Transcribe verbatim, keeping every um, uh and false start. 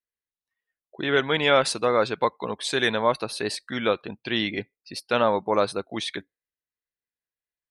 Kui veel mõni aasta tagasi pakkunuks selline vastasseis küllalt intriigi, siis tänavu pole seda kuskilt.